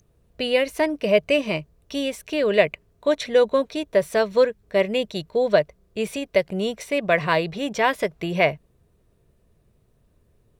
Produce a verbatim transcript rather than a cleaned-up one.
Pearson कहते हैं, कि इसके उलट, कुछ लोगों की तसव्वुर करने की क़ुव्वत, इसी तकनीक से बढ़ाई भी जा सकती है.